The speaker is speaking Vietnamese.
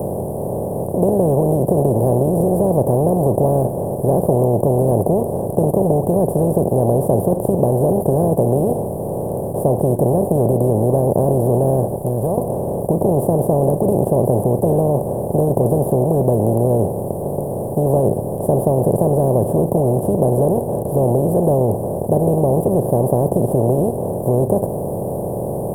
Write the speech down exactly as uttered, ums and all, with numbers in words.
Bên lề hội nghị thượng đỉnh Hàn Mỹ diễn ra vào tháng năm vừa qua, gã khổng lồ công nghệ Hàn Quốc từng công bố kế hoạch xây dựng nhà máy sản xuất chip bán dẫn thứ hai tại Mỹ. Sau khi cân nhắc nhiều địa điểm như bang Arizona, New York, cuối cùng Samsung đã quyết định chọn thành phố Taylor, nơi có dân số mười bảy nghìn người. Như vậy, Samsung sẽ tham gia vào chuỗi cung ứng chip bán dẫn do Mỹ dẫn đầu, đặt nền móng cho việc khám phá thị trường Mỹ với các